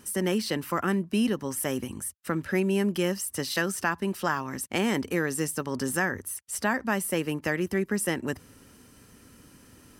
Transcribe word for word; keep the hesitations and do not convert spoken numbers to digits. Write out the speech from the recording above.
Destination for unbeatable savings. From premium gifts to show-stopping flowers and irresistible desserts. Start by saving thirty-three percent with